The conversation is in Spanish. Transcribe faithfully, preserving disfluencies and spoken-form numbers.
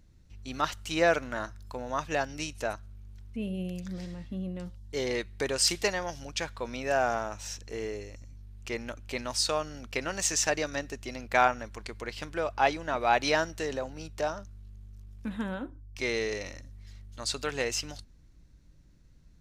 y más tierna, como más blandita. Sí, me imagino. Eh, pero sí tenemos muchas comidas eh, que no, que no son, que no necesariamente tienen carne, porque por ejemplo hay una variante de la humita Ajá. que nosotros le decimos